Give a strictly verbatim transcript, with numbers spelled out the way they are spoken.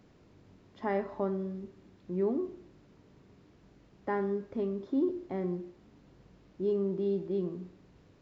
Chai Hon Yoong Tan Teng Kee and Ying D Ding